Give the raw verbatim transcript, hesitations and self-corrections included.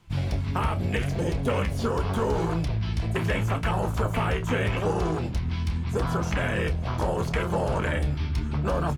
Haben nichts mit uns zu tun, sind längst verkauft für falschen Ruhm, sind so schnell groß geworden, nur noch